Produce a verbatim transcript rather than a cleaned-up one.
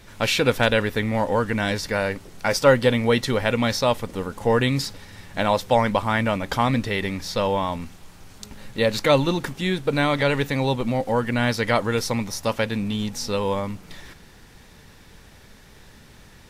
I should have had everything more organized. I, I started getting way too ahead of myself with the recordings, and I was falling behind on the commentating, so, um, yeah, I just got a little confused, but now I got everything a little bit more organized. I got rid of some of the stuff I didn't need, so, um,